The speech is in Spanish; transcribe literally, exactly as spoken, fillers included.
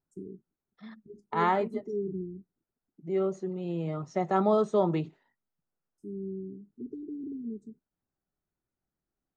Sí. Estoy Ay, en Dios, turno. Dios mío. O sea, está en modo zombie. Sí. No tengo mucho.